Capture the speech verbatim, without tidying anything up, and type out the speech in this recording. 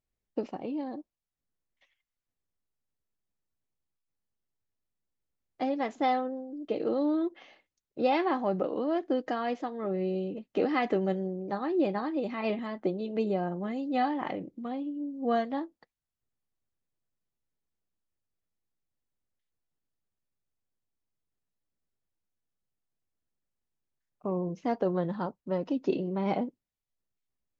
Tôi phải uh... Ê mà sao kiểu giá mà hồi bữa tôi coi xong rồi kiểu hai tụi mình nói về nó thì hay rồi ha, tự nhiên bây giờ mới nhớ lại mới quên đó. Ừ, sao tụi mình hợp về cái chuyện mà